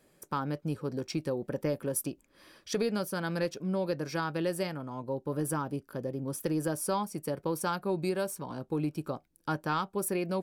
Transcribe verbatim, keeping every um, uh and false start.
pametnih odločitev v preteklosti. Še vedno so namreč mnoge države le z eno nogo v povezavi, kadar jim ustreza so, sicer pa vsaka ubira svojo politiko, a ta posredno